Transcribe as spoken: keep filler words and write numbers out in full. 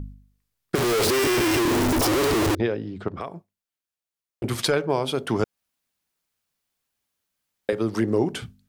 Her i København. Men du fortalte mig også, at du havde lavet remote